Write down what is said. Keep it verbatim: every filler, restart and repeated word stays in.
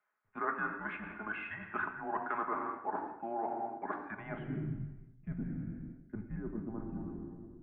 دلوقتي لازم تمشي تمشيه تخبيه ورا الكنبه ورا الستوره ورا السرير كده. كان في لعبه زمان كده.